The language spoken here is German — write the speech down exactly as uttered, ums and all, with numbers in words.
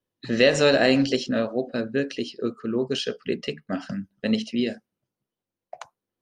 Wer soll eigentlich in Europa wirklich ökologische Politik machen, wenn nicht wir?